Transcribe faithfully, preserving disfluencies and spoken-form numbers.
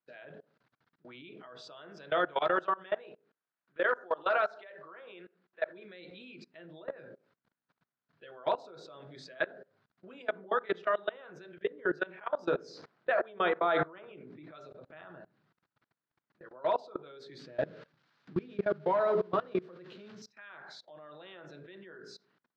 said, "We, our sons, and our daughters are many. Therefore, let us get grain that we may eat and live." There were also some who said, "We have mortgaged our lands and vineyards and houses, that we might buy grain because of the famine." There were also those who said, "We have borrowed money for the king's tax on our lands and vineyards,